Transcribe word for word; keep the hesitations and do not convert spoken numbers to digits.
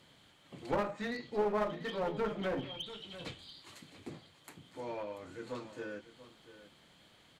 Voici où on va vivre en deux semaines. Oh, le dentelle.